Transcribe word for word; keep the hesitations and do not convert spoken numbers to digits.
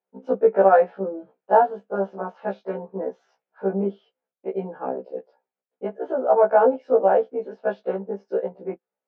zu begreifen, das ist das, was Verständnis für mich beinhaltet. Jetzt ist es aber gar nicht so leicht, dieses Verständnis zu entwickeln.